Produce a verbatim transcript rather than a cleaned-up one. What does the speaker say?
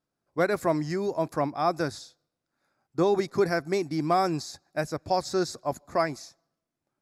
whether from you or from others, though we could have made demands as apostles of Christ.